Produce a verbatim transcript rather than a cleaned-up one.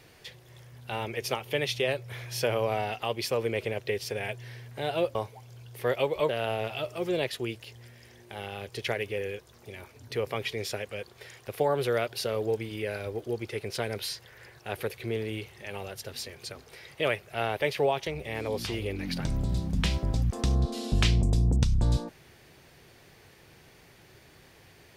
Um, it's not finished yet, so uh, I'll be slowly making updates to that uh, oh, for over, over, uh, over the next week uh, to try to get it, you know, to a functioning site. But the forums are up, so we'll be uh, we'll be taking signups uh, for the community and all that stuff soon. So anyway, uh, thanks for watching, and we'll see you again next time.